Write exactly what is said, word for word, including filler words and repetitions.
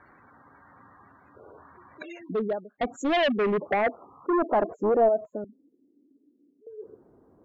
Да я бы хотела бы летать, телепортироваться.